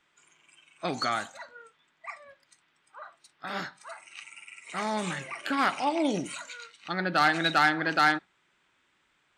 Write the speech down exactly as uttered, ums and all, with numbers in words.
Oh god. Ah. Oh my god. Oh! I'm gonna die, I'm gonna die, I'm gonna die.